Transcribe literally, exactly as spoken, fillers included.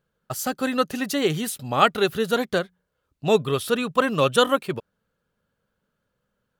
ଆଶା କରିନଥିଲି ଯେ ଏହି ସ୍ମାର୍ଟ ରେଫ୍ରିଜରେଟର ମୋ ଗ୍ରୋସରୀ ଉପରେ ନଜର ରଖିବ।